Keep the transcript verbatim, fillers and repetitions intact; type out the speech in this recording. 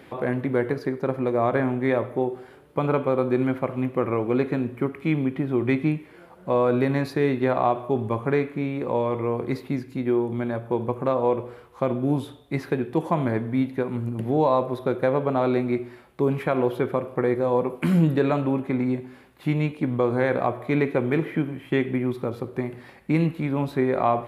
आप एंटीबायोटिक्स एक तरफ लगा रहे होंगे, आपको पंद्रह पंद्रह दिन में फ़र्क नहीं पड़ रहा होगा, लेकिन चुटकी मीठी सोडे की लेने से या आपको बखड़े की और इस चीज़ की, जो मैंने आपको बखड़ा और खरबूज इसका जो तुखम है बीज का, वो आप उसका कहवा बना लेंगे तो इंशाल्लाह उससे फ़र्क पड़ेगा। और जलन दूर के लिए चीनी की बगैर आप केले का मिल्क शेक भी यूज़ कर सकते हैं। इन चीज़ों से आप